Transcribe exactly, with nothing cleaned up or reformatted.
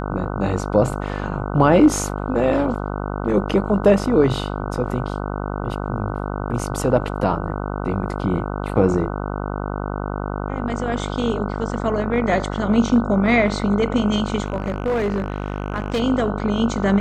né, na resposta. Mas, né, é o que acontece hoje. A gente só tem que, acho que, no princípio, se adaptar, né? Tem muito o que, que fazer. É, mas eu acho que o que você falou é verdade, principalmente em comércio, independente de qualquer coisa, atenda o cliente da